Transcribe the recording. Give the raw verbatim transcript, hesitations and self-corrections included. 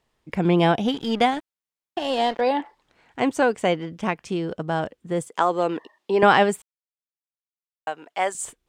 coming out. Hey, Ida. Hey, Andrea. I'm so excited to talk to you about this album. You know, I was, um, as